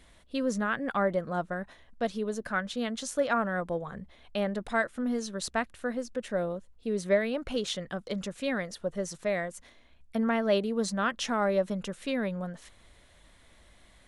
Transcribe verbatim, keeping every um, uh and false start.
He was not an ardent lover, but he was a conscientiously honorable one, and apart from his respect for his betrothed, he was very impatient of interference with his affairs, and my lady was not chary of interfering when the